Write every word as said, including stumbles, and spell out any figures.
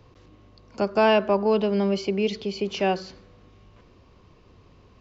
какая погода в новосибирске сейчас